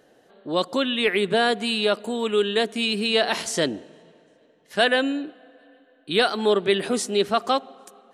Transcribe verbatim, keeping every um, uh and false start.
وقل لعبادي يقولوا التي هي أحسن، فلم يأمر بالحسن فقط